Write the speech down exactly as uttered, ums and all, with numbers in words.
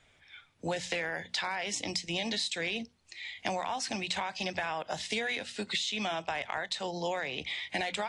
with their ties into the industry. And we're also going to be talking about A Theory of Fukushima by Arto Lori. And I draw